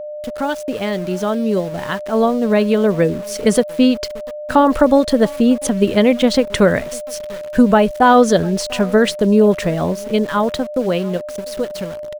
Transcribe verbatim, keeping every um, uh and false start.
To cross the Andes on muleback along the regular routes is a feat comparable to the feats of the energetic tourists who by thousands traverse the mule trails in out-of-the-way nooks of Switzerland.